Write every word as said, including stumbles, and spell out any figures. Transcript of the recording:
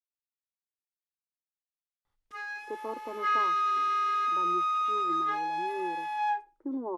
che portano tacche, bagnoschiuma o lamiere, più nuove